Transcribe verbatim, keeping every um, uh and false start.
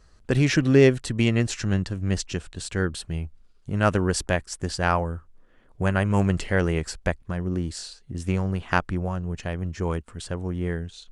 That he should live to be an instrument of mischief disturbs me. In other respects, this hour, when I momentarily expect my release, is the only happy one which I have enjoyed for several years.